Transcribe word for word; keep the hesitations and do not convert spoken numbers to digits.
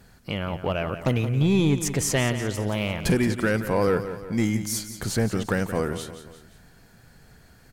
You know, whatever. And he needs Cassandra's land. Teddy's grandfather needs Cassandra's grandfather's